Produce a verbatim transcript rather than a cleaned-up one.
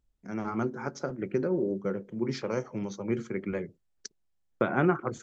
انا عملت حادثه قبل كده وركبوا لي شرايح ومسامير في رجلي. فانا حرفيا